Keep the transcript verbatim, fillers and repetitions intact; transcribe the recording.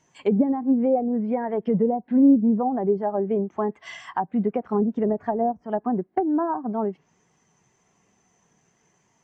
Et bien arrivé, elle nous vient avec de la pluie, du vent. On a déjà relevé une pointe à plus de quatre-vingt-dix kilomètres à l'heure sur la pointe de Penmar dans le